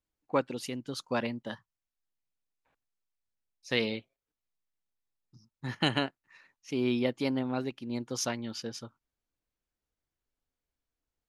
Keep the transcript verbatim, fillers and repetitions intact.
cuatrocientos cuarenta. Sí. Sí, ya tiene más de quinientos años eso.